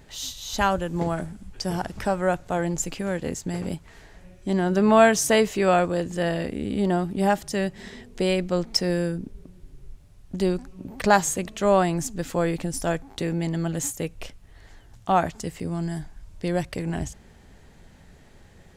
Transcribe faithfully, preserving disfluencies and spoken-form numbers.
shouted more to ha cover up our insecurities, maybe. You know, the more safe you are with, uh, you know, you have to be able to do classic drawings before you can start do minimalistic art if you want to be recognized.